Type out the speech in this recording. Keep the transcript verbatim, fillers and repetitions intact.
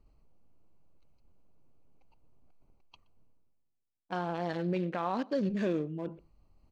À, mình có từng thử một